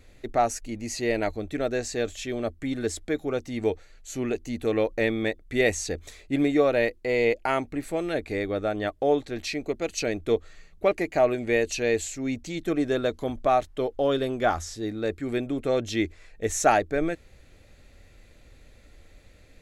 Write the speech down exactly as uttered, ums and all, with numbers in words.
I Paschi di Siena continua ad esserci un appeal speculativo sul titolo M P S. Il migliore è Amplifon, che guadagna oltre il cinque per cento. Qualche calo invece sui titoli del comparto oil and gas. Il più venduto oggi è Saipem,